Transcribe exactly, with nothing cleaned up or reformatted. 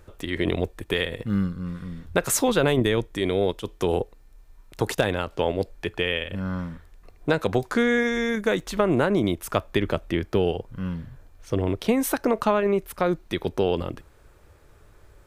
っていうふうに思ってて、うんうんうん、なんかそうじゃないんだよっていうのをちょっと解きたいなとは思ってて、うん、なんか僕が一番何に使ってるかっていうと、うん、その検索の代わりに使うっていうことなんで、